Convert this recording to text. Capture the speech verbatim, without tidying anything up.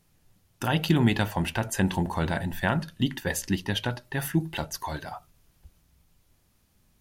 Drei Kilometer vom Stadtzentrum Kolda entfernt liegt westlich der Stadt der Flugplatz Kolda.